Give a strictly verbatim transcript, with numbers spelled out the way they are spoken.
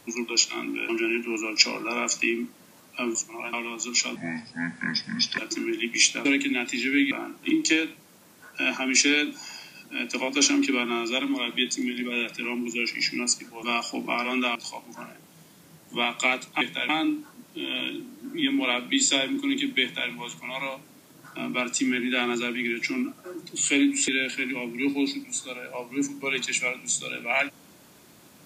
حضور داشتن. به جمهوری دو هزار و چهارده رفتیم از حاضر شد ملی بیشتر داره که نتیجه بگیرن. این که همیشه اعتقاد داشتم که به نظر مربی تیم ملی باید احترام گذاشت ایشون است که و خب الان در انتخاب میکنه و قطعا بهترین یه مربی سعی میکنه که بهترین بازیکن‌ها رو بر تیم ملی در نظر بگیره، چون خیلی دوست داره، خیلی آبروی خودش رو دوست داره، آبروی فوتبال کشور رو دوست داره و